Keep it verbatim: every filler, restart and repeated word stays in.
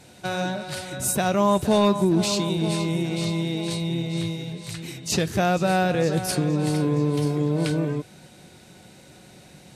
سراپا گوشی چه خبر تو؟